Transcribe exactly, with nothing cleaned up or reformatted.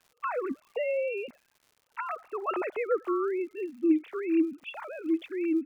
I would say, also one of my favorite breweries is New Dream. Shout out New Dream.